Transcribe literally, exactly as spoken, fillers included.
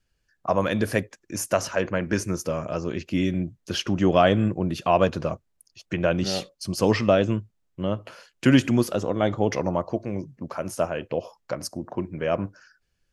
Aber im Endeffekt ist das halt mein Business da. Also ich gehe in das Studio rein und ich arbeite da. Ich bin da nicht ja. zum Socialisen. Ne? Natürlich, du musst als Online-Coach auch nochmal gucken, du kannst da halt doch ganz gut Kunden werben.